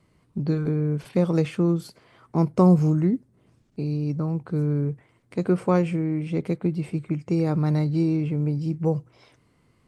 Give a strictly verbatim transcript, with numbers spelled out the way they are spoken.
de faire les choses en temps voulu. Et donc, euh, quelquefois, je- j'ai quelques difficultés à manager. Je me dis, bon.